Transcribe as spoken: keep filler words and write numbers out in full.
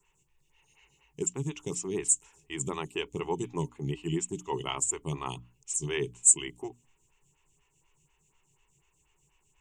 Estetička svijest, izdanak je prvobitnog nihilističkog rascepa na svet sliku,